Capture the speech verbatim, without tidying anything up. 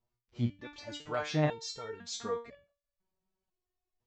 He dipped his brush and started stroking.